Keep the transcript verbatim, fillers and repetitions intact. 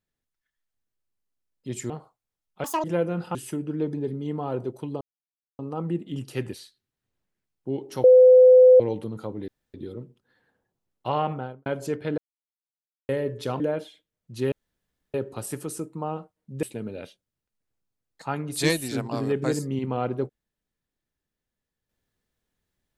geçiyor. Aşağıdakilerden hangisi sürdürülebilir mimaride kullanılan bir ilkedir? Bu çok zor olduğunu kabul ediyorum. A. Mermer cepheler, B. Camlar, C. Pasif ısıtma, D. Süslemeler. Hangisi C diyeceğim abi. sürdürülebilir Pas- mimaride